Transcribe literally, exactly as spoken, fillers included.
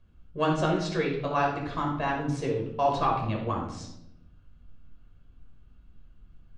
Once on the street, a lively combat ensued, all talking at once.